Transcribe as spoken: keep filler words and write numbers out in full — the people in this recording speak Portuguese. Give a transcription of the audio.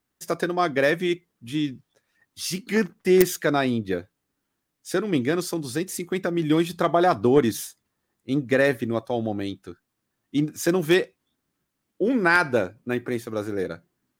está tendo uma greve de gigantesca na Índia. Se eu não me engano, são duzentos e cinquenta milhões de trabalhadores em greve no atual momento. E você não vê um nada na imprensa brasileira.